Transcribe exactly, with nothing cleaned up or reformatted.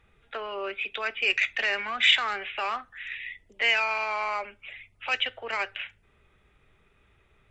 situație extremă șansa de a face curat